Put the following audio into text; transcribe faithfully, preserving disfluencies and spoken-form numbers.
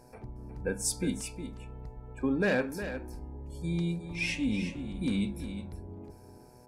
Let's speak. To let, he, she, eat.